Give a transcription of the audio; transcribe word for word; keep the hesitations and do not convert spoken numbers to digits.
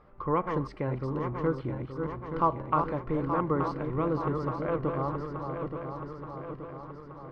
Corruption scandal in Turkey. Top A K P members and relatives of Erdogan